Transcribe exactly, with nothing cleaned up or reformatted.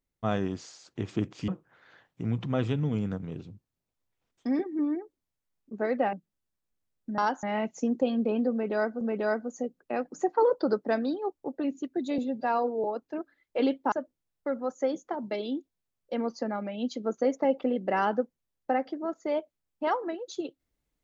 mais efetiva e muito mais genuína mesmo. Uhum, verdade. Nossa, é, se entendendo melhor, melhor você. É, você falou tudo. Para mim, o, o princípio de ajudar o outro, ele passa por você estar bem emocionalmente, você estar equilibrado, para que você realmente